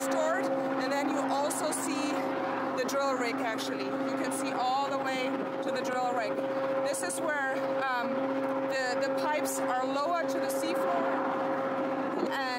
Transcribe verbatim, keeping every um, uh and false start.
stored, and then you also see the drill rig. Actually, you can see all the way to the drill rig. This is where um, the, the pipes are lower to the seafloor, and